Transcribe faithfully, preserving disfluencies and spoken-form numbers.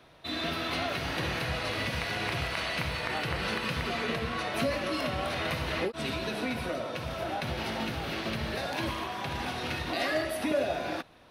Taking the free throw. And it's good.